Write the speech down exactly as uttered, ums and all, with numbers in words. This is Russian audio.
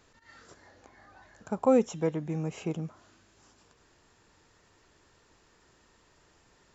какой у тебя любимый фильм